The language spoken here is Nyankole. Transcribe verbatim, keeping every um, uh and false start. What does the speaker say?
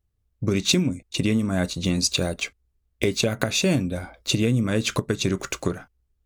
buri kimwe kiri enyuma ya kigyenzi kyakyo. Ekya kashenda kiri enyuma y'ekikopo ekirikutukura.